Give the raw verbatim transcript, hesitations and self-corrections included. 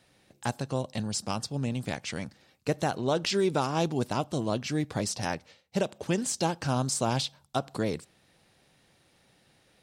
ethical, and responsible manufacturing. Get that luxury vibe without the luxury price tag. Hit up quince.com slash upgrade.